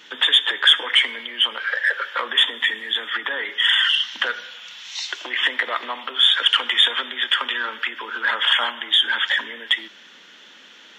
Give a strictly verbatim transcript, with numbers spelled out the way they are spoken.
statistics, watching the news on or listening to the news every day, that we think about numbers of twenty-seven. These are twenty-seven people who have families, who have communities.